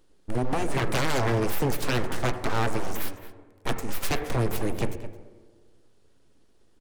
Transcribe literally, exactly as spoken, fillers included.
We move your guy when he thinks trying to collect all these at these checkpoints and it gets